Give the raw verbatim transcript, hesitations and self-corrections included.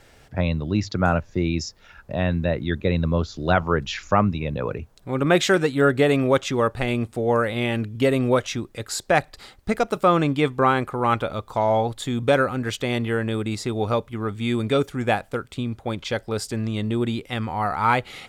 paying the least amount of fees, and that you're getting the most leverage from the annuity. Well, to make sure that you're getting what you are paying for and getting what you expect, pick up the phone and give Brian Caranta a call to better understand your annuities. He will help you review and go through that thirteen-point checklist in the Annuity M R I.